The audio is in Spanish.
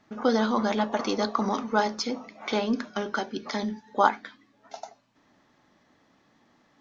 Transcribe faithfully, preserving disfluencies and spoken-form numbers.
Podrá jugar la partida como Ratchet, Clank o el Capitán Qwark.